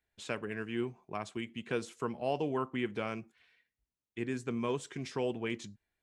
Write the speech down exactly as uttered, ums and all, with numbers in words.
separate interview last week, because from all the work we have done, it is the most controlled way to